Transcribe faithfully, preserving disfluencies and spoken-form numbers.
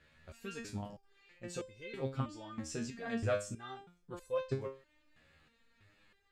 a physics model. And so behavioral comes along and says, you guys, that's not reflective of